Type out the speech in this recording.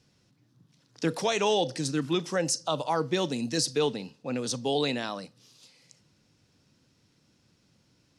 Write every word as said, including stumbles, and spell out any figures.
They're quite old because they're blueprints of our building, this building, when it was a bowling alley.